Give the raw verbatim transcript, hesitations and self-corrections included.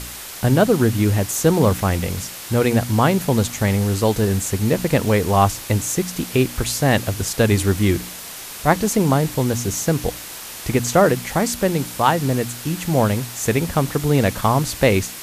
Another review had similar findings, noting that mindfulness training resulted in significant weight loss in sixty-eight percent of the studies reviewed. Practicing mindfulness is simple. To get started, try spending five minutes each morning sitting comfortably in a calm space